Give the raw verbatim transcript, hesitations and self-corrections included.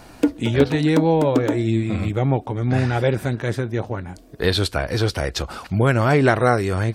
Y yo te llevo y, y vamos, comemos una berza en casa de tía Juana. Eso está, eso está hecho. Bueno, hay la radio, ¿eh?